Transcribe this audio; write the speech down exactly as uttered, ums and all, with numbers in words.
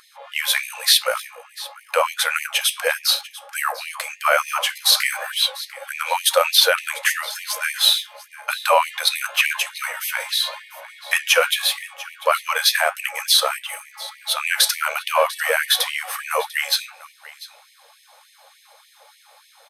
using only smell. Dogs are not just pets, they are walking biological scanners, and the most unsettling truth is this: a dog does not judge you by your face. It judges you by what is happening inside you. So next time a dog reacts to you for no reason,